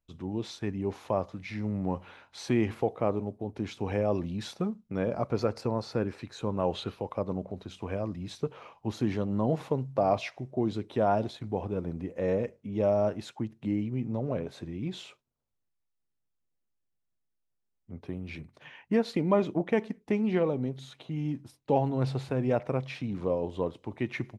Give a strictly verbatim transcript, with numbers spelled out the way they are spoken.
duas seria o fato de uma ser focada no contexto realista, né? Apesar de ser uma série ficcional, ser focada no contexto realista, ou seja, não fantástico, coisa que a Alice in Borderland é e a Squid Game não é. Seria isso? Entendi. E assim, mas o que é que tem de elementos que tornam essa série atrativa aos olhos? Porque, tipo,